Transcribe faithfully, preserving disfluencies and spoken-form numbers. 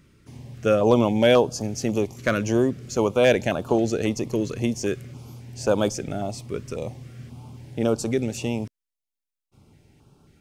The aluminum melts and seems to kind of droop. So with that, it kind of cools it, heats it, cools it, heats it. So that makes it nice. But, uh, you know, it's a good machine.